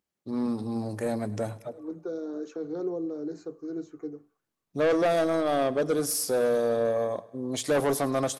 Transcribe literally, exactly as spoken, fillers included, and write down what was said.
امم جامد ده. طب انت شغال ولا لسه بتدرس وكده؟ لا والله، يعني انا بدرس، آه، مش لاقي فرصه ان انا